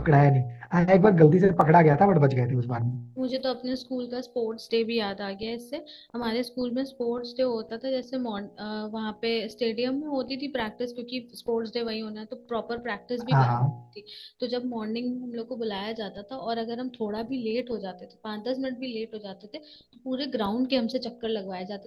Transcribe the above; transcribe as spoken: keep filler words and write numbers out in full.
पकड़ाया नहीं। हाँ, एक बार गलती से पकड़ा गया था बट बच गए थे उस बार में। मुझे तो अपने स्कूल का स्पोर्ट्स डे भी याद आ गया इससे। हमारे स्कूल में स्पोर्ट्स डे होता था, जैसे मॉर्न अ, वहाँ पे स्टेडियम में होती थी प्रैक्टिस, क्योंकि स्पोर्ट्स डे वही होना है तो प्रॉपर प्रैक्टिस भी हाँ करनी हाँ। होती थी। तो जब मॉर्निंग में हम लोग को बुलाया जाता था और अगर हम थोड़ा भी लेट हो जाते थे, पाँच दस मिनट भी लेट हो जाते थे, तो पूरे ग्राउंड के हमसे चक्कर लगवाए जाते